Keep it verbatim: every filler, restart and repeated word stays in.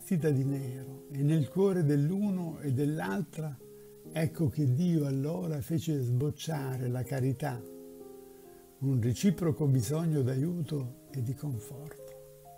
vestita di nero, e nel cuore dell'uno e dell'altra ecco che Dio allora fece sbocciare la carità, un reciproco bisogno d'aiuto e di conforto.